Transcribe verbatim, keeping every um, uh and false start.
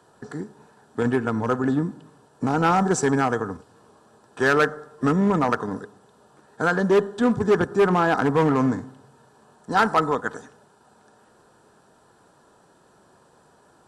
വേണ്ടിയുള്ള മുറവിളിയും നാനാവിധ സെമിനാറുകളും കേരളമെങ്ങും നടക്കുന്നുണ്ട്. എന്നാൽ എൻ്റെ ഏറ്റവും പുതിയ വ്യക്തിപരമായ അനുഭവങ്ങളൊന്ന് ഞാൻ പങ്കുവെക്കട്ടെ.